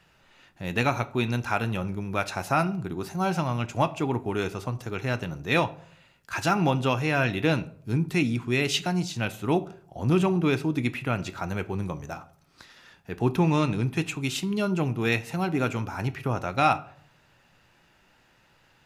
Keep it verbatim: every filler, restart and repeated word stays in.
내가 갖고 있는 다른 연금과 자산 그리고 생활 상황을 종합적으로 고려해서 선택을 해야 되는데요. 가장 먼저 해야 할 일은 은퇴 이후에 시간이 지날수록 어느 정도의 소득이 필요한지 가늠해 보는 겁니다. 보통은 은퇴 초기 십 년 정도의 생활비가 좀 많이 필요하다가